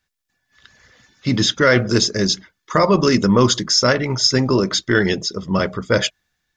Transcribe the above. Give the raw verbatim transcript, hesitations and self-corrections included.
He described this as "probably the most exciting single experience of my profession".